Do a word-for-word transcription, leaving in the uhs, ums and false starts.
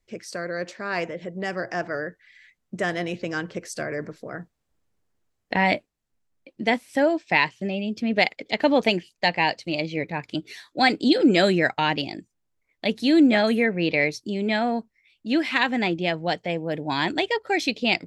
Kickstarter a try that had never, ever done anything on Kickstarter before. That That's so fascinating to me, but a couple of things stuck out to me as you're talking. One, you know your audience. Like, you know your readers, you know, you have an idea of what they would want. Like, of course, you can't